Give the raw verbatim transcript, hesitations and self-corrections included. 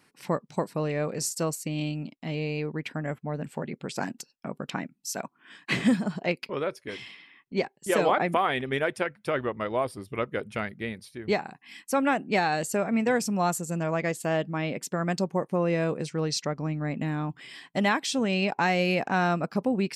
for portfolio is still seeing a return of more than forty percent over time. So like, oh, that's good. Yeah. Yeah. So well, I'm, I'm fine. I mean, I talk, talk about my losses, but I've got giant gains too. Yeah. So I'm not, yeah. So, I mean, there are some losses in there. Like I said, my experimental portfolio is really struggling right now. And actually I, um, a couple weeks